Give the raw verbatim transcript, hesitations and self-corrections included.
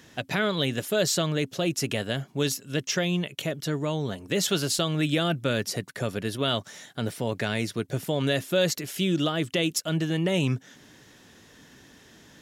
Apparently, the first song they played together was The Train Kept A-Rolling. This was a song the Yardbirds had covered as well, and the four guys would perform their first few live dates under the name